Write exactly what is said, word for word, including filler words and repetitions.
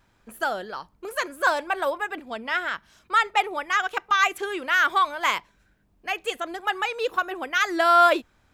เสริญเหรอมึงสรรเสริญมันเหรอว่ามันเป็นหัวหน้ามันเป็นหัวหน้าก็แค่ป้ายชื่ออยู่หน้าห้องนั่นแหละในจิตสำนึกมันไม่มีความเป็นหัวหน้าเลย